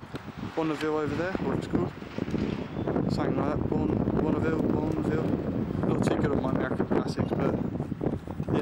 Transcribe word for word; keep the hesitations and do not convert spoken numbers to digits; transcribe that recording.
Bonneville over there, or it's called. Something like that, Bon, Bonneville, Bonneville. Not too good at my American classics, but